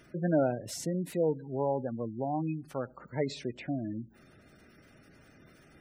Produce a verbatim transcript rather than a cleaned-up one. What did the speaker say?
We live in a sin-filled world and we're longing for Christ's return.